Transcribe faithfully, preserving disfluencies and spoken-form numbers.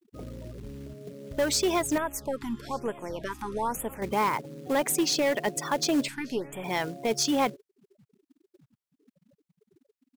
Though she has not spoken publicly about the loss of her dad, Lexi shared a touching tribute to him that she had